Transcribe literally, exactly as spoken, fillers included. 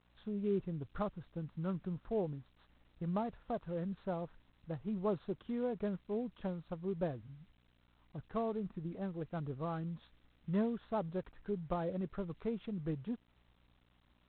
conciliating the Protestant nonconformists, he might flatter himself that he was secure against all chance of rebellion. According to the Anglican divines, no subject could by any provocation be